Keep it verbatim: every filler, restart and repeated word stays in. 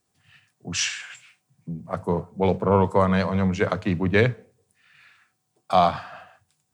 už ako bolo prorokované o ňom, že aký bude. A